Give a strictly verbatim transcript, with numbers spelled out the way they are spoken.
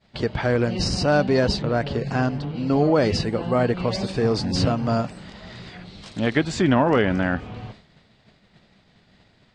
Poland, Serbia, Slovakia and Norway, so you got right across the fields and some uh, yeah, good to see Norway in there.